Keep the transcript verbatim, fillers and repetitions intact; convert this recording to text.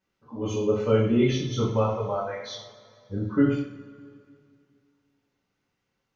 Goes on the foundations of mathematics, in proof